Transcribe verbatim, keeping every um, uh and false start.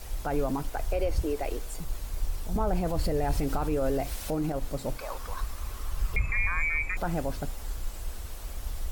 tajuamatta edes niitä itse. Omalle hevoselle ja sen kavioille on helppo sokeutua. Hevosta